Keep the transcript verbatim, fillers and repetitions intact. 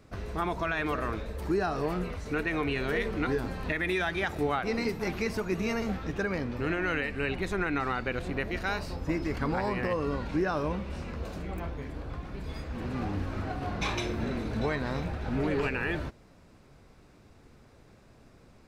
Vamos con la de morrón. Cuidado, ¿eh? No tengo miedo, ¿eh? No, he venido aquí a jugar. ¿Tiene el queso que tiene? Es tremendo. No, no, no, el, el queso no es normal, pero si te fijas... Sí, te jamón, todo, todo. Cuidado. Mm. Buena, ¿eh? Muy buena, ¿eh?